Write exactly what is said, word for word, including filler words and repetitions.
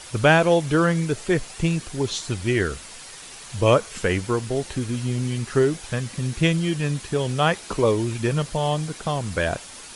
The battle during the fifteenth was severe, but favorable to the Union troops, and continued until night closed in upon the combat.